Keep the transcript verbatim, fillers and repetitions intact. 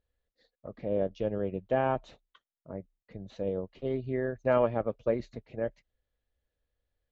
Okay, I've generated that. I can say OK here. Now I have a place to connect